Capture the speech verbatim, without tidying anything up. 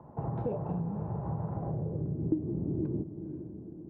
kitten.